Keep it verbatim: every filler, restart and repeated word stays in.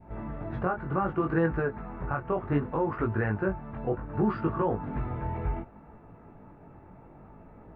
Start dwars door Drenthe haar tocht in Oostelijk Drenthe op woeste grond.